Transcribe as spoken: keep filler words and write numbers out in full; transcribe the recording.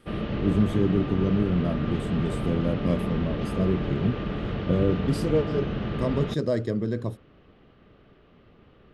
Uzun süredir kullanıyorum ben, biliyorsun, gösteriler, performanslar yapıyorum. Ee, bir sıra Kamboçya'dayken böyle